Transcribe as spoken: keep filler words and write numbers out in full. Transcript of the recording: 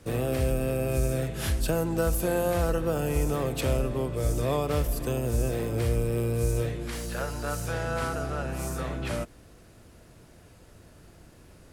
چند دفعه اربعینا کرب و بلا رفته، چند دفعه اربعینا کرب